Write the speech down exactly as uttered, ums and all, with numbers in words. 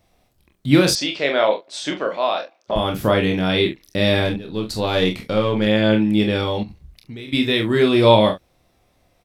U S C came out super hot on Friday night, and it looked like, oh man, you know, maybe they really are